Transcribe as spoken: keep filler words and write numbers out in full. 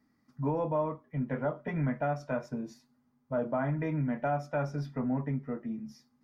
go about interrupting metastasis by binding metastasis-promoting proteins.